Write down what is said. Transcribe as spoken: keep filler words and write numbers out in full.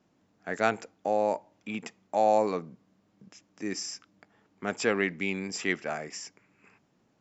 I can't all eat all of this matcha red bean shaved ice